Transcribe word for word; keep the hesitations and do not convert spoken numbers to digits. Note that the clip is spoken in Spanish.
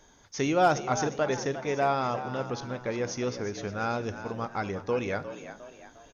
Se iba a hacer parecer que era una persona que había sido seleccionada de forma aleatoria